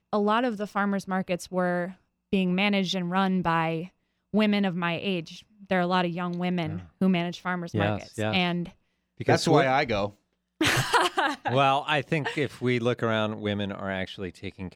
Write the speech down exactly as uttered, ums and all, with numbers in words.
a lot of the farmers markets were being managed and run by women of my age. There are a lot of young women yeah. who manage farmers yes, markets. Yes. And because that's why I go. Well, I think if we look around, women are actually taking